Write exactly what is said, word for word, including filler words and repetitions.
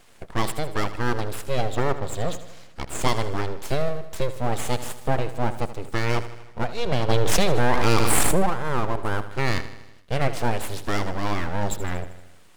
requested by Harman Steel offices at seven one two, two four six, three four five five or emailing single at four oh dot com. Inner choices, by the way, are Rosemary.